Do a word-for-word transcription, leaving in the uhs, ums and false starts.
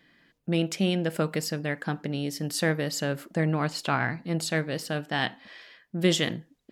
maintain the focus of their companies in service of their North Star, in service of that vision.